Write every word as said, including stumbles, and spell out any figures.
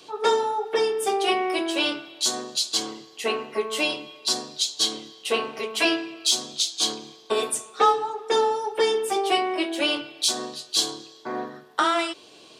Oh, it's a trick or treat, trick or treat, trick or treat. It's Halloween, it's a trick or treat. I